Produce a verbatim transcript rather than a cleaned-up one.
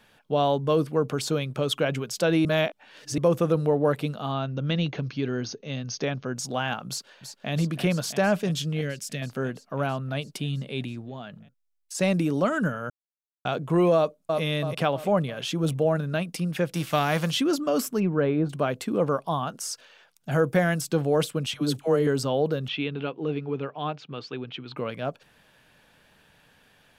While both were pursuing postgraduate study, both of them were working on the mini computers in Stanford's labs, and he became a staff engineer at Stanford around nineteen eighty-one. Sandy Lerner uh, grew up in California. She was born in nineteen fifty-five, and she was mostly raised by two of her aunts. Her parents divorced when she was four years old, and she ended up living with her aunts mostly when she was growing up.